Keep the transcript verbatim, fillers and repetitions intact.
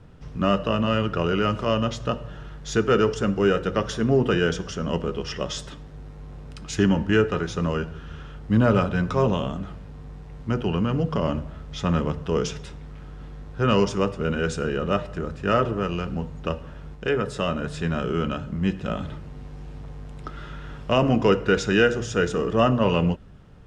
Natanael Galilean Kaanasta, Sebedoksen pojat ja kaksi muuta Jeesuksen opetuslasta. Simon Pietari sanoi, minä lähden kalaan. Me tulemme mukaan, sanoivat toiset. He nousivat veneeseen ja lähtivät järvelle, mutta eivät saaneet sinä yönä mitään. Aamunkoitteessa Jeesus seisoi rannalla, mutta